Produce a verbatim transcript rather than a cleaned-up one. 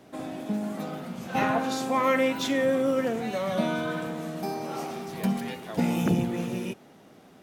I just wanted you to know.